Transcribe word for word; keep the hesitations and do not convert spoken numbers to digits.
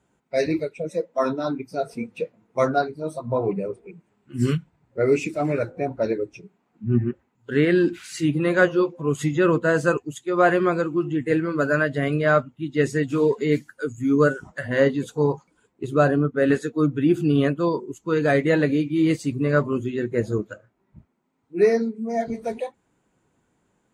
पहली कक्षा से पढ़ना लिखना सीख पढ़ना लिखना संभव हो जाए उसके प्रवेशिका में रखते हैं पहले बच्चे। ब्रेल सीखने का जो प्रोसीजर होता है सर, उसके बारे में अगर कुछ डिटेल में बताना चाहेंगे आप, कि जैसे जो एक व्यूअर है जिसको इस बारे में पहले से कोई ब्रीफ नहीं है, तो उसको एक आइडिया लगे कि ये सीखने का प्रोसीजर कैसे होता है। ब्रेल में अभी तक क्या